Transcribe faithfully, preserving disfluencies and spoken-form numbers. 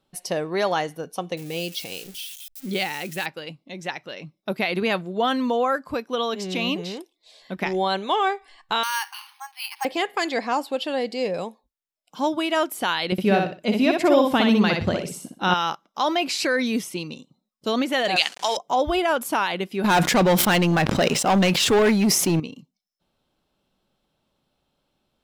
to realize that something may change. Yeah, exactly. Exactly. Okay. Do we have one more quick little exchange? Mm-hmm. Okay. One more. Uh, if I can't find your house, what should I do? I'll wait outside. If, if you have, if, if you have, have trouble finding my place, uh, I'll make sure you see me. So let me say that yes. again. I'll, I'll wait outside if you have trouble finding my place. I'll make sure you see me.